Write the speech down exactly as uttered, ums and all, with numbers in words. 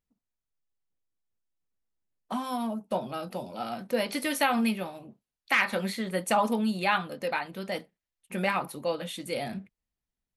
哦，懂了懂了，对，这就像那种大城市的交通一样的，对吧？你都得准备好足够的时间。